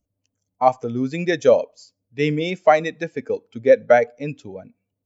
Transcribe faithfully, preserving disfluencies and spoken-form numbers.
After losing their jobs, they may find it difficult to get back into one.